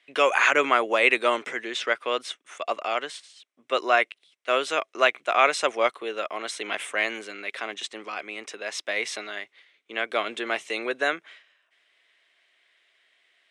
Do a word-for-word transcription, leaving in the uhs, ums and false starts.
go out of my way to go and produce records for other artists, but like those are like the artists I've worked with are honestly my friends, and they kind of just invite me into their space, and I, you know, go and do my thing with them.